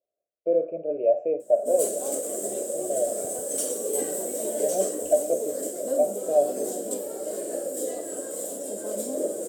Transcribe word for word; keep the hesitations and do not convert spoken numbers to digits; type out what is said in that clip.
pero que en realidad se desarrolla. Tenemos actos